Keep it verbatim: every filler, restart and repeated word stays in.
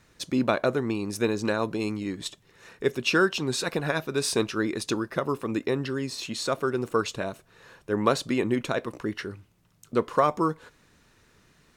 be by other means than is now being used. If the church in the second half of this century is to recover from the injuries she suffered in the first half, there must be a new type of preacher. The proper